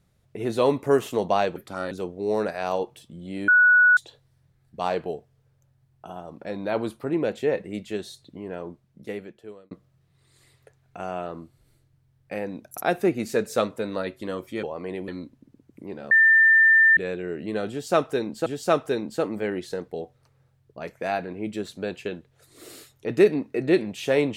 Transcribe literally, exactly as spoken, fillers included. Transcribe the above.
his own personal Bible times, a worn out, used Bible. Um, and that was pretty much it. He just, you know, gave it to him. Um, and I think he said something like, you know, if you, I mean, it would, you know, it or, you know, just something, just something, something very simple like that. And he just mentioned, it didn't, it didn't change